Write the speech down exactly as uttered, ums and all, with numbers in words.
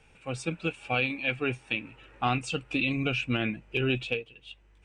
For simplifying everything, answered the Englishman, irritated.